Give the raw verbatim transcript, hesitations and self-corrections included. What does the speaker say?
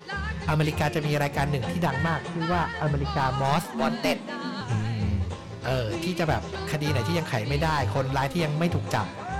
อเมริกาจะมีรายการหนึ่งที่ดังมากชื่อว่าอเมริกามอสวอนเต็ดเออที่จะแบบคดีไหนที่ยังไขไม่ได้คนร้ายที่ยังไม่ถูกจับ